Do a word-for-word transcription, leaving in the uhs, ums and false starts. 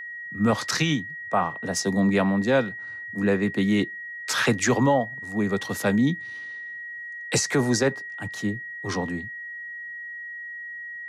meurtri par la Seconde Guerre mondiale. Vous l'avez payé très durement, vous et votre famille. Est-ce que vous êtes inquiet aujourd'hui ?